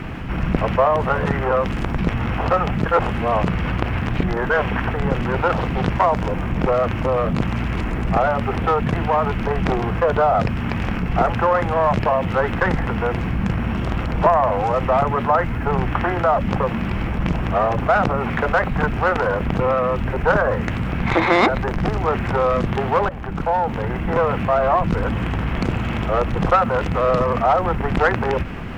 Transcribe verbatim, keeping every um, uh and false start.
about a uh, certain uh, municipal problem that uh, I understood he wanted me to head on. I'm going off on vacation in tomorrow, and I would like to clean up some uh, matters connected with it uh, today. Mm-hmm. And if he would uh, be willing to call me here at my office uh, to Senate, uh, I would be greatly